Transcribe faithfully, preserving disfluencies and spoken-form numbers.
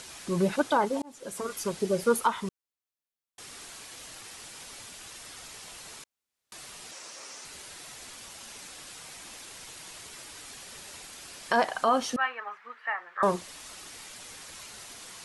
وبيحطوا عليها صلصة كده، صوص أحمر. اه اه شوية مظبوط فعلا. اه